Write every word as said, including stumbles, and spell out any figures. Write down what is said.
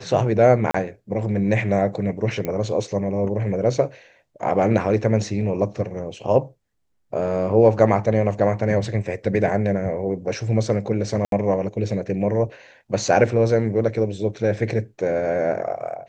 صاحبي ده معايا برغم ان احنا كنا بنروحش المدرسه اصلا ولا هو بيروح المدرسه. بقالنا حوالي ثماني سنين ولا اكتر صحاب. آه، هو في جامعه تانية وانا في جامعه تانية وساكن في حته بعيده عني. انا هو بشوفه مثلا كل سنه مره ولا كل سنتين مره. بس عارف اللي هو زي ما بيقول لك كده بالظبط، اللي هي فكره آه